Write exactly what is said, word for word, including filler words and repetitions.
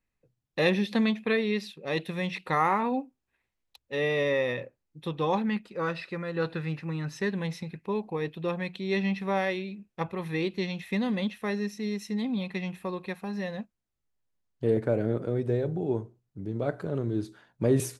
É justamente para isso. Aí tu vem de carro, é, tu dorme aqui. Eu acho que é melhor tu vir de manhã cedo, mais cinco e pouco. Aí tu dorme aqui e a gente vai, aproveita e a gente finalmente faz esse cineminha que a gente falou que ia fazer, né? É, cara, é é uma ideia boa, bem bacana mesmo. Mas